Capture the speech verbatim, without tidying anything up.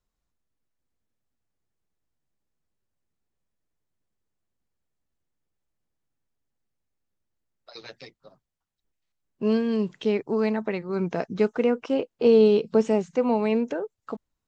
al respecto? Mm, qué buena pregunta. Yo creo que, eh, pues a este momento,